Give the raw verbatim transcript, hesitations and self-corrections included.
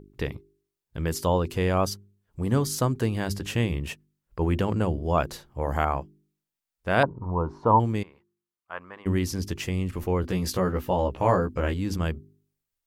Amidst all the chaos, we know something has to change, but we don't know what or how. That was so me. I had many reasons to change before things started to fall apart, but I used my